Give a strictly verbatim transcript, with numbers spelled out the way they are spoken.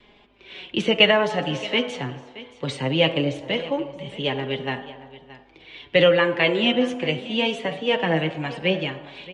Y se quedaba satisfecha, pues sabía que el espejo decía la verdad. Pero Blancanieves crecía y se hacía cada vez más bella,